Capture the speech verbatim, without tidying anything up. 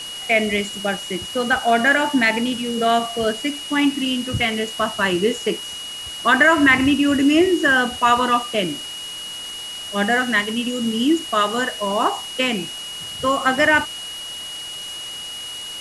ten raised to power six. So the order of magnitude of uh, six point three into ten raised to power five is six. Order of magnitude means uh, power of ten. Order of magnitude means power of ten. So अगर आप